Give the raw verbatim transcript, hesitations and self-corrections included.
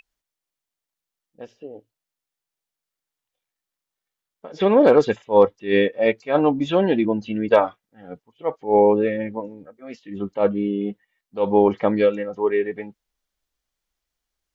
Eh sì. Ma secondo me le rose forti è che hanno bisogno di continuità. Eh, purtroppo eh, con- abbiamo visto i risultati dopo il cambio di allenatore repentino.